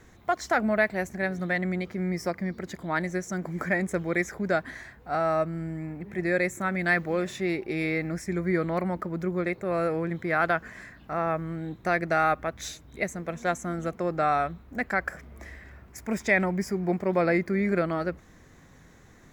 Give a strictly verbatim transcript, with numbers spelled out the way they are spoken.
Pač tako bom rekla, jaz ne grem z nobenimi nekimi visokimi pričakovanji, zdaj sem konkurenca, bo res huda. Um, pridejo res sami najboljši in vsi lovijo normo, ko bo drugo leto olimpijada. Um, tako da pač jaz sem prišla sem za to, da nekako sproščeno v bistvu bom probala iti v igro. No, da